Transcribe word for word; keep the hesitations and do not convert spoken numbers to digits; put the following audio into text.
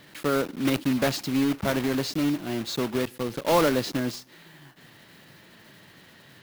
for making Best of You part of your listening. I am so grateful to all our listeners.